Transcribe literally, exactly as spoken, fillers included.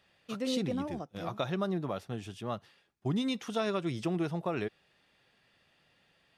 이득이긴 한 것 같아요. 아까 헬마님도 말씀해 주셨지만 본인이 투자해가지고 이 정도의 성과를 내